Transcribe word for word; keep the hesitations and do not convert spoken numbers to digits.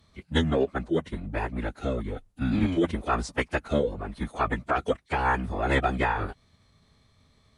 เรื่องโนกมันพูดถึงแบดมิราเคิลเยอะพูดถึงความสเปกตาเคิลมันคือความเป็นปรากฏการณ์ของอะไรบางอย่าง